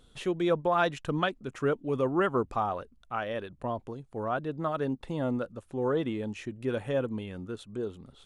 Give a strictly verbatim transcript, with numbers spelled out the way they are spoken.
She'll be obliged to make the trip with a river pilot, I added promptly, for I did not intend that the Floridian should get ahead of me in this business.